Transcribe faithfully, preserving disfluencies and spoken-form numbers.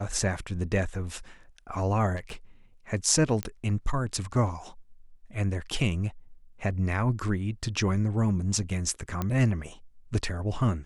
us after the death of Alaric, had settled in parts of Gaul, and their king had now agreed to join the Romans against the common enemy, the terrible Hun.